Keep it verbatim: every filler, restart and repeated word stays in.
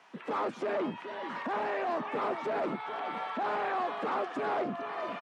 Fauci! Hail Fauci! Hail Fauci!